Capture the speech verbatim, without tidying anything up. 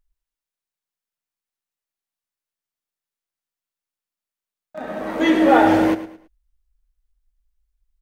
Please clap.